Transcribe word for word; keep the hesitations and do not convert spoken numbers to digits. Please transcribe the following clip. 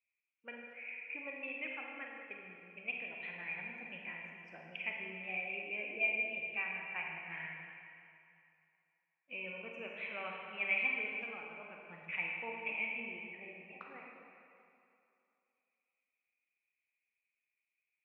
มันคือมันมีด้วยความที่มันเป็นเป็นเรื่องเกี่ยวกับทนายแล้วมันจะมีการสืบสวนมีคดีมีอะไรเยอะแยะมีเหตุการณ์ต่างๆนานาเออมันก็จะแบบเรามีอะไรให้ลุ้นตลอดแล้วก็แบบเหมือนไขปมในอดีตอะไรอย่างเงี้ยด้วย